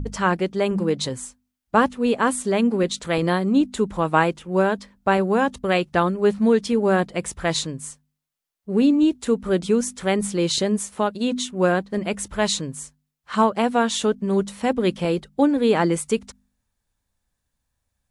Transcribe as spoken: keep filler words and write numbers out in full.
target languages. But we as language trainer need to provide word-by-word breakdown with multi-word expressions. We need to produce translations for each word and expressions. However, should not fabricate unrealistic